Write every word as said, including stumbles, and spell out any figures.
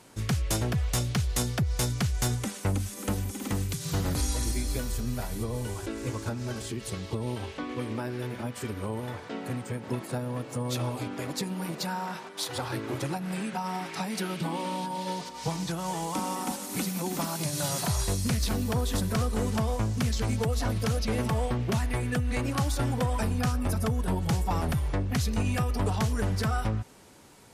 变成白肉，你我看满的是tempo，我也买了你爱吃的肉，可你却不在我左右。巧遇被我捡回家，身上还裹着烂泥巴，抬着头望着我啊，已经有八年了吧。你也尝过雪山的骨头，你也睡过下雨的街头，我还没能给你好生活。哎呀，你咋走的我没法度，没事你要图个好人家。